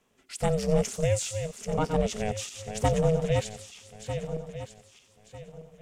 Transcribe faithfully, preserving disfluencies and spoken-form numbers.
Estamos muito felizes de trabalhar nas redes. Estamos muito tristes.